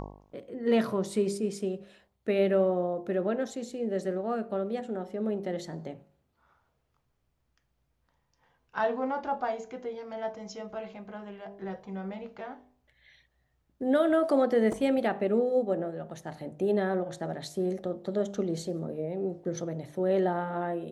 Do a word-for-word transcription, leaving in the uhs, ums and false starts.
Eh, Lejos, sí, sí, sí. Pero, pero bueno, sí, sí, desde luego que Colombia es una opción muy interesante. ¿Algún otro país que te llame la atención, por ejemplo, de la- Latinoamérica? No, no, como te decía, mira, Perú, bueno, luego está Argentina, luego está Brasil, to- todo, es chulísimo, ¿eh? Incluso Venezuela